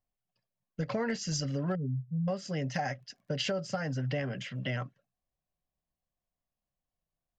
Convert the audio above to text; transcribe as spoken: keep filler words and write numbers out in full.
The cornices of the room were mostly intact, but showed signs of damage from damp.